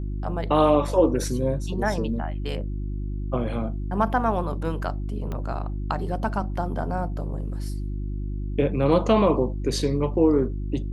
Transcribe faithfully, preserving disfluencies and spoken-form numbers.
あんまりああ、そうですね。いないみそうですよね。たいで、はいはい。生卵の文化っていうのがありがたかったんだなと思います。え、生卵ってシンガポール行っ